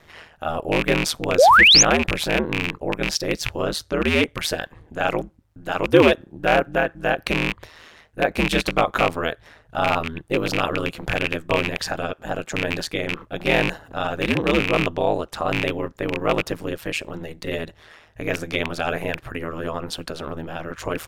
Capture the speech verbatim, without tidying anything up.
Uh, Oregon's was fifty-nine percent, and Oregon State's was thirty-eight percent. That'll that'll do it. That that that can that can just about cover it. Um, it was not really competitive. Bo Nix had a had a tremendous game again. Uh, they didn't really run the ball a ton. They were they were relatively efficient when they did. I guess the game was out of hand pretty early on, so it doesn't really matter. Troy